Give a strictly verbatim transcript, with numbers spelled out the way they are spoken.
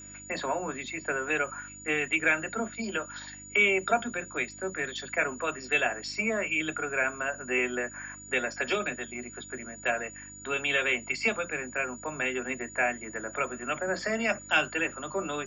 insomma un musicista davvero eh, di grande profilo, e proprio per questo, per cercare un po' di svelare sia il programma del, della stagione del Lirico Sperimentale duemilaventi, sia poi per entrare un po' meglio nei dettagli della prova di un'opera seria, al telefono con noi